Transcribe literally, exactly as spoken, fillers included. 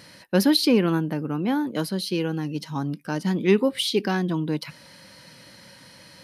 여섯 시에 일어난다 그러면 여섯 시에 일어나기 전까지 한 일곱 시간 정도의 잠